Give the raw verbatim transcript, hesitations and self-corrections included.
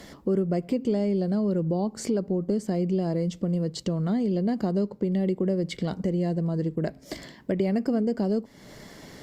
ஒரு பக்கெட்டில் இல்லைனா ஒரு பாக்ஸில் போட்டு சைடில் அரேஞ்ச் பண்ணி வச்சிட்டோன்னா, இல்லைனா கதவுக்கு பின்னாடி கூட வச்சுக்கலாம் தெரியாத மாதிரி கூட. பட் எனக்கு வந்து கதவு